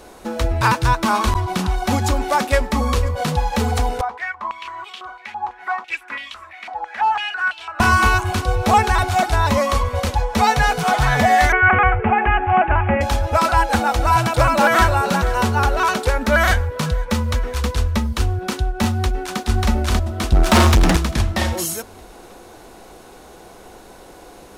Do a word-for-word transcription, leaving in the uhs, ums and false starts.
Ah ah ah, kuchumpa kempu, kuchumpa kempu. Ah, ona kona he, ona kona he, ona kona he. La la la la la la la la la la la.